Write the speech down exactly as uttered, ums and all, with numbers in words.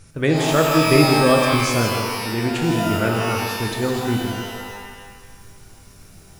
The man sharply bade the broads be silent, and they retreated behind the house, their tails drooping.